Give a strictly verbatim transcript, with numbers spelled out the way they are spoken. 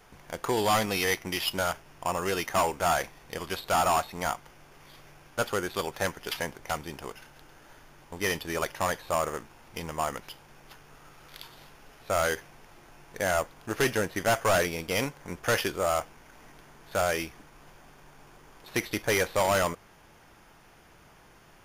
a cool only air conditioner on a really cold day. It'll just start icing up. That's where this little temperature sensor comes into it. We'll get into the electronic side of it in a moment. So our refrigerant's evaporating again, and pressures are, say, sixty P S I on